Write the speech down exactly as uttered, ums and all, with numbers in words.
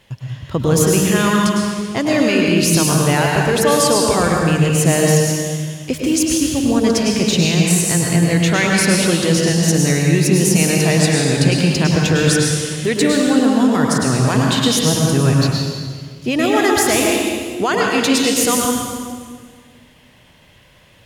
publicity hound, and there may be some of that, but there's also a part of me that says, if these people want to take a chance and, and they're trying to socially distance and they're using the sanitizer and they're taking temperatures, they're doing more than Walmart's doing. Why don't you just let them do it? You know what I'm saying? Why don't you just get some